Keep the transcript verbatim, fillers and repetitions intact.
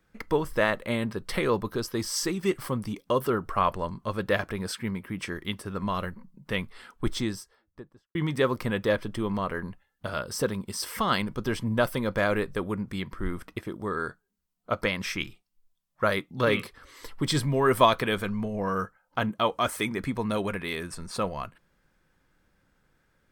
both that and the tail because they save it from the other problem of adapting a screaming creature into the modern thing, which is that the Screaming Devil can adapt it to a modern uh, setting is fine, but there's nothing about it that wouldn't be improved if it were a Banshee, right? Like, mm. which is more evocative and more an, a, a thing that people know what it is and so on.